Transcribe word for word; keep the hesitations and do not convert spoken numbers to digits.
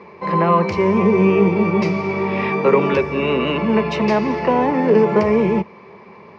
ขณะเจรมลึกนึกชน้ำกาใบ